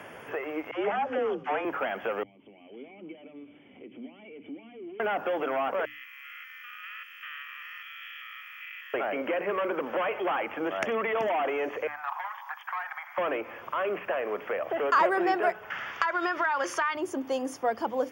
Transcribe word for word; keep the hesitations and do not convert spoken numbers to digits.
So you, you have those brain cramps every once in a while. We all get them. It's why, it's why we're not building rockets. Right. You can get him under the bright lights in the right. studio audience, and the host that's trying to be funny, Einstein would fail. So I remember, I remember I was signing some things for a couple of